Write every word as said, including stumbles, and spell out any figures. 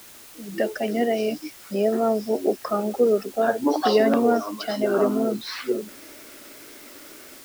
bidakanyaraye niyo mpamvu ukangurirwa kuyanywa cyane buri munsi